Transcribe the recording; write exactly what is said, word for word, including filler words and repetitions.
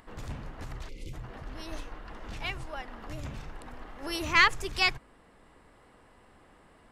We, everyone, we, we have to get